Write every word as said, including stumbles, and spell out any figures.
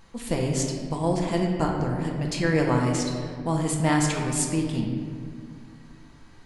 faced, bald-headed butler had materialized while his master was speaking.